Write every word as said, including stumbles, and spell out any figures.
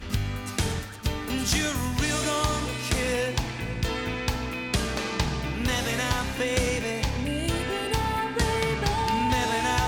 You're a real gone kid. Maybe not, baby.